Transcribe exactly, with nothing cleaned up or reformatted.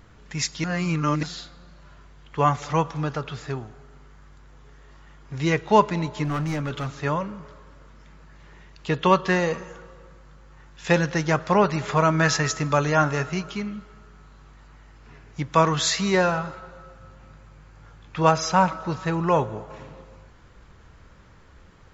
της κοινωνίας του ανθρώπου μετά του Θεού. Διεκόπην η κοινωνία με τον Θεό και τότε φαίνεται για πρώτη φορά μέσα στην Παλαιά Διαθήκη η παρουσία του ασάρχου Θεού Λόγου,